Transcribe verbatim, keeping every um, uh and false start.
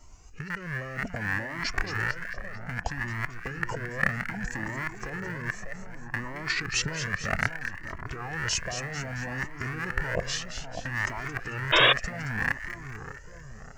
He then landed on launch pads, including Anchor and Uther, from the roof, and all ships landed them, down the spiral runway into the pulse, and guided them to the throne room.